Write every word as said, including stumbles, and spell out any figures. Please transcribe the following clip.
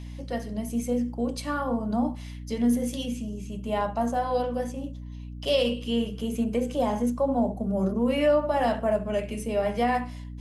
situaciones si se escucha o no. Yo no sé si, si, si te ha pasado algo así, que, que, que sientes que haces como, como ruido para, para, para que se vaya